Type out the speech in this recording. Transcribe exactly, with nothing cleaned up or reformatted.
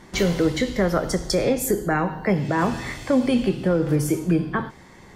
Trường tổ chức theo dõi chặt chẽ, dự báo, cảnh báo, thông tin kịp thời về diễn biến áp